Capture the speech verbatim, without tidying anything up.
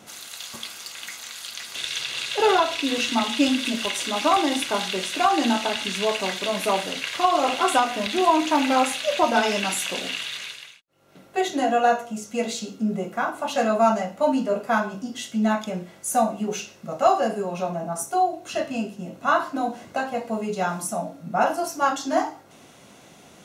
Rolotki już mam pięknie podsmażone z każdej strony na taki złoto-brązowy kolor, a zatem wyłączam gaz i podaję na stół. Pyszne rolatki z piersi indyka, faszerowane pomidorkami i szpinakiem są już gotowe, wyłożone na stół, przepięknie pachną. Tak jak powiedziałam, są bardzo smaczne.